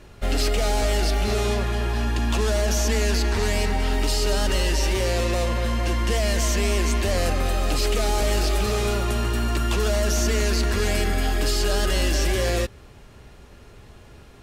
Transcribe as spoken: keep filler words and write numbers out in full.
The sky is blue, the grass is green, the sun is yellow, the dance is dead. The sky is blue, the grass is green, the sun is yellow.